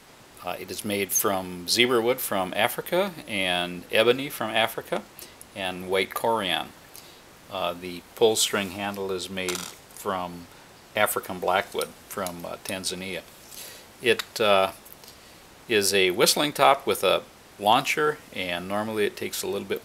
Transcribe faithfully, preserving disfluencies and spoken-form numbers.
Uh, it is made from zebra wood from Africa, and ebony from Africa, and white corian. Uh, the pull string handle is made from African blackwood from uh, Tanzania. It uh, is a whistling top with a launcher, and normally it takes a little bit